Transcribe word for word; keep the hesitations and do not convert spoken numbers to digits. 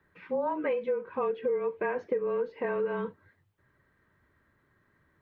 Four major cultural festivals held on